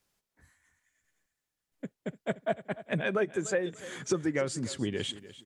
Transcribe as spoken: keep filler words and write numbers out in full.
And I'd like to say something else in Swedish.